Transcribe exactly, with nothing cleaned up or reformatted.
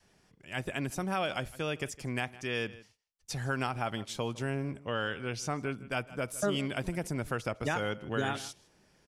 I th- and somehow I feel like it's connected to her not having children, or there's some there's that that scene. I think that's in the first episode yeah, where. Yeah. She,